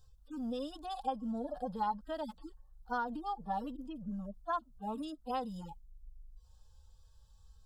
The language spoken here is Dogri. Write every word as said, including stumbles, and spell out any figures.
कि नेही दे एगमोर अजाब घर की ऑडियो गाइड की गुणवत्ता बड़ी भैड़ी है।